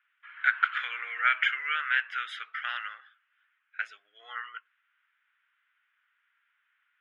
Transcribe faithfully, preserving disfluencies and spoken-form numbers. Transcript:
A coloratura mezzo-soprano has a warm